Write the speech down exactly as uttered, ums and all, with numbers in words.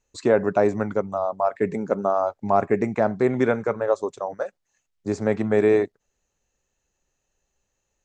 उसकी एडवर्टाइजमेंट करना, मार्केटिंग करना, मार्केटिंग कैंपेन भी रन करने का सोच रहा हूँ मैं, जिसमें कि मेरे